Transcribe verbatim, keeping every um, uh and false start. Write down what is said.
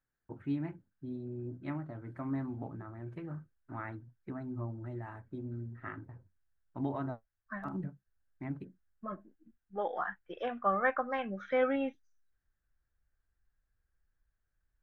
Bộ phim ấy thì em có thể recommend một bộ nào mà em thích không, ngoài phim anh hùng hay là phim Hàn ra, có bộ nào À, đó cũng được em thích. một bộ à thì em có recommend một series